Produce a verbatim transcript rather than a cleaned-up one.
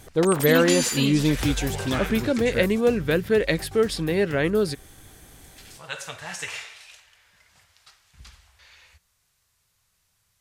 There were various amusing features connected Africa में animal welfare experts ने rhinos Wow, that's fantastic.